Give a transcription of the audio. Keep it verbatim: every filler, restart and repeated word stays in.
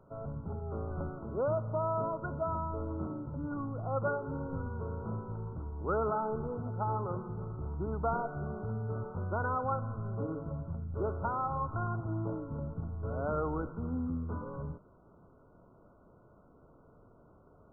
If all the guys you ever knew were lined in columns two by two, then I wonder just how many there would be.